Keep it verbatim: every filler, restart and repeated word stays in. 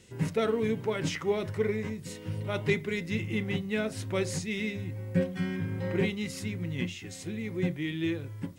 вторую пачку открыть, а ты приди и меня спаси. Принеси мне счастливый билет